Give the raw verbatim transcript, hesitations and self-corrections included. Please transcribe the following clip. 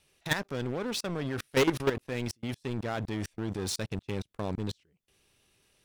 happened, what are some of your favorite things that you've seen God do through the Second Chance Prom ministry?